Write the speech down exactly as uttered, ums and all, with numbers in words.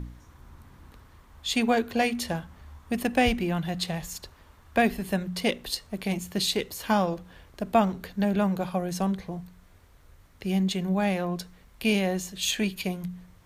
She woke later, with the baby on her chest, both of them tipped against the ship's hull, the bunk no longer horizontal. The engine wailed, gears shrieking,